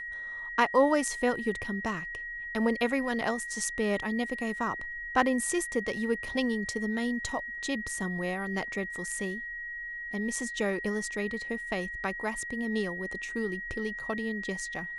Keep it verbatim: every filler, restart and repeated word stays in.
I always felt you'd come back, and when everyone else despaired, I never gave up, but insisted that you were clinging to the main top jib somewhere on that dreadful sea." And Missus Joe illustrated her faith by grasping Emil with a truly Pillicodian gesture.